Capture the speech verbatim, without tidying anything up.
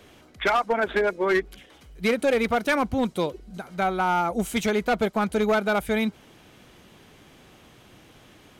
Ciao, buonasera a voi. Direttore, ripartiamo appunto da, dalla ufficialità per quanto riguarda la Fiorentina.